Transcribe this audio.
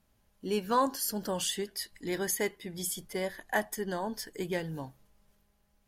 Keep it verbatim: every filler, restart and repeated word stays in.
Les ventes sont en chute, les recettes publicitaires attenantes également.